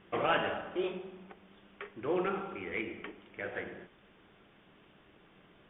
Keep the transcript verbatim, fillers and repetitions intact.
raja in dona priei che ha